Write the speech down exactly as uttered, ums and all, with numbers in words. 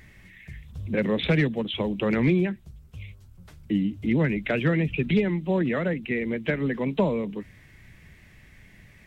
de Rosario por su autonomía, y, y bueno, y cayó en este tiempo, y ahora hay que meterle con todo, porque